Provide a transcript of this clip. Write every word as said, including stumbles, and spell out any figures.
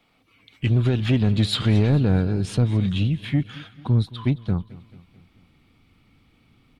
Une nouvelle ville industrielle, Zavoljie, fut construite.